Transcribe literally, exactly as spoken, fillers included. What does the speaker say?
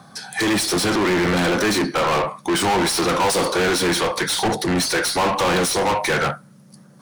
Helistas edurilmehele teisipäeval, kui soovis teda kaasata eelseisvateks kohtumisteks Malta ja Slovakkiaga.